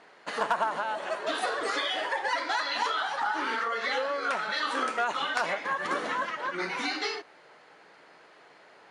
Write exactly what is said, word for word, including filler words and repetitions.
¿Me entienden?